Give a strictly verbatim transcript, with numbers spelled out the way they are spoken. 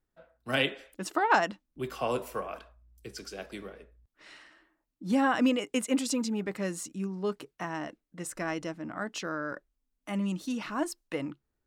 right? It's fraud. We call it fraud. It's exactly right. Yeah, I mean, it, it's interesting to me because you look at this guy, Devon Archer, and I mean, he has been